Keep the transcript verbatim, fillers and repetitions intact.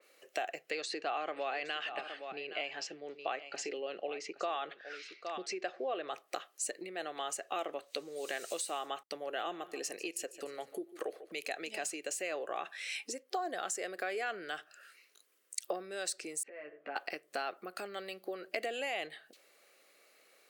Että, että jos sitä arvoa ei nähdä, niin eihän se mun paikka silloin olisikaan. Mutta siitä huolimatta se, nimenomaan se arvottomuuden, osaamattomuuden, ammatillisen itsetunnon kupru, mikä, mikä siitä seuraa. Ja sitten toinen asia, mikä on jännä, on myöskin se, että, että mä kannan niin kuin edelleen